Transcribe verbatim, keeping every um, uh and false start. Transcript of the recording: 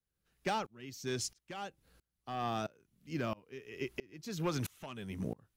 got racist, got, uh, you know, it, it, it just wasn't fun anymore.